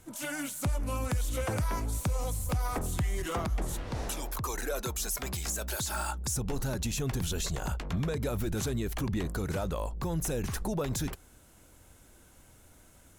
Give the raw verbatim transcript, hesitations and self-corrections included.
Dziś ze mną jeszcze raz, ostatni raz. Klub Corrado przez Myki zaprasza. Sobota, dziesiątego września. Mega wydarzenie w klubie Corrado. Koncert Kubańczyk.